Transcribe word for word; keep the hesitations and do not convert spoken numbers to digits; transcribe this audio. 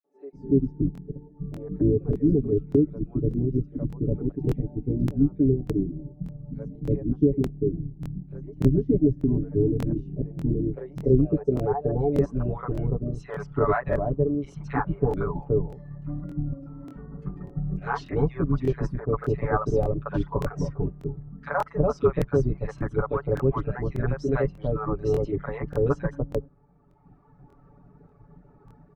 Необходимо обращать возможности работать в единственном круге. Развитие отношений. Развитие отношений с общинами, правительством национальных и местных уровней, сервис-провайдерами и сетями ПО. Наше видео путешествие по материалам с подростковым концу. Краткое условие развития секс-работников можно найти на веб-сайте международной сети проектов по секс